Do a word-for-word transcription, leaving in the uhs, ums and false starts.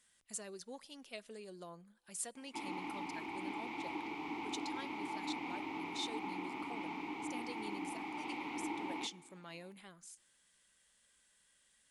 As I was walking carefully along, I suddenly came in contact with an object, which a timely flash of lightning showed me was Colin, standing in exactly the opposite direction from my own house.